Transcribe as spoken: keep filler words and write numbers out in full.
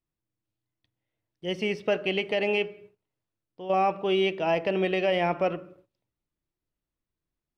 जैसे इस पर क्लिक करेंगे तो आपको एक आइकन मिलेगा, यहाँ पर